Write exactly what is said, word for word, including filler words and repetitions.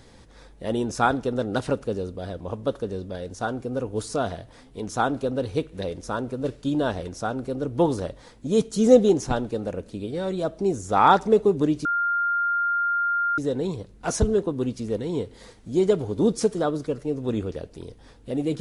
यानी इंसान के अंदर नफरत का जज्बा है, मोहब्बत का जज्बा है, इंसान के अंदर गुस्सा है, इंसान के अंदर हिक्द है, इंसान के अंदर कीना है, इंसान के अंदर बुग़्ज़ है, ये चीज़ें भी इंसान के अंदर रखी गई हैं और ये अपनी ज़ात में कोई बुरी चीज़ें नहीं है, असल में कोई बुरी चीज़ें नहीं है। ये जब हुदूद से तजावुज़ करती हैं तो बुरी हो जाती हैं। यानी देखिए